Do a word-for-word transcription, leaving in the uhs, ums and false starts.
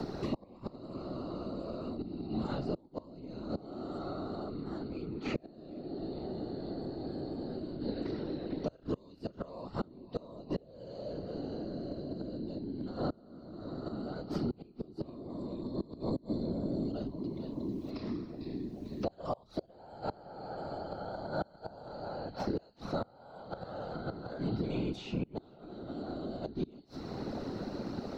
هذا الله يا همین در روز راهم داده منت میگذارد در آخرت لبخند میچیند